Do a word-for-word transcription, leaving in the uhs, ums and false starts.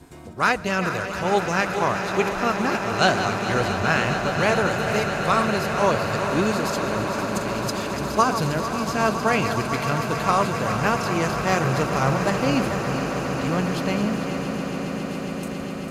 Right down to their cold black hearts, which pump not blood like yours and mine, but rather a thick, vomitous oil that oozes through their veins and clots in their pea-sized brains, which becomes the cause of their Nazi-esque patterns of violent behavior. Do you understand?